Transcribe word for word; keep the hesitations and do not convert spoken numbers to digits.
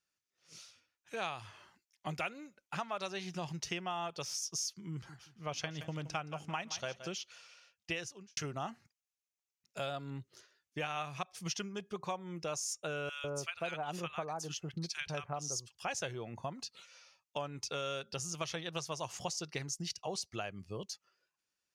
Ja, und dann haben wir tatsächlich noch ein Thema, das ist mh, wahrscheinlich, wahrscheinlich momentan noch mein Schreibtisch. Der ist unschöner. Ähm, ihr habt bestimmt mitbekommen, dass äh, zwei, drei andere Verlage inzwischen mitgeteilt haben, dass es zu Preiserhöhungen kommt. Und äh, das ist wahrscheinlich etwas, was auch Frosted Games nicht ausbleiben wird.